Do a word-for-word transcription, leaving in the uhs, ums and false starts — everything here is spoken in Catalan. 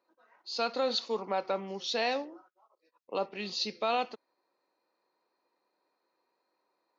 S'ha transformat en museu, la principal atracció